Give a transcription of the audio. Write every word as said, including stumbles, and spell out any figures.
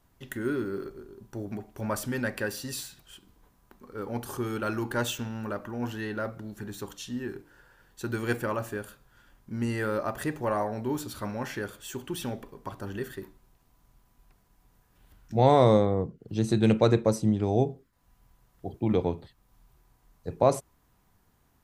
Et que pour, pour ma semaine à Cassis, euh, entre la location, la plongée, la bouffe et les sorties, euh, ça devrait faire l'affaire. Mais euh, après, pour la rando, ça sera moins cher, surtout si on p- partage les frais. Moi, euh, j'essaie de ne pas dépasser mille euros pour tout le road trip. C'est pas